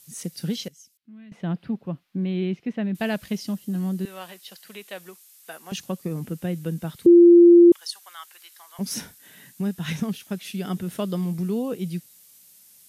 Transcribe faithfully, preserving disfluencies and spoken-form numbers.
cette richesse. Ouais, c'est un tout, quoi. Mais est-ce que ça met pas la pression finalement de devoir être sur tous les tableaux ? Bah, moi, je crois qu'on peut pas être bonne partout. J'ai l'impression qu'on a un peu des tendances. Moi, par exemple, je crois que je suis un peu forte dans mon boulot et du